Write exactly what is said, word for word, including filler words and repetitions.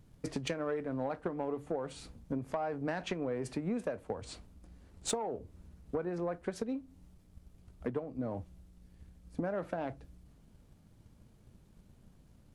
to generate an electromotive force and five matching ways to use that force. So, what is electricity? I don't know. As a matter of fact,